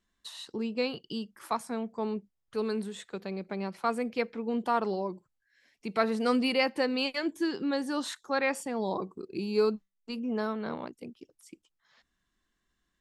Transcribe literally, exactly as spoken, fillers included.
liguem e que façam como pelo menos os que eu tenho apanhado fazem, que é perguntar logo. Tipo, às vezes não diretamente, mas eles esclarecem logo. E eu digo-lhe: "Não, não, olha, tenho que ir a outro sítio".